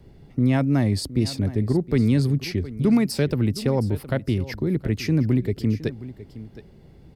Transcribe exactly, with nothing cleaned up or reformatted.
Ни одна из песен этой группы не звучит. Думается, это влетело бы в копеечку, или причины были какими-то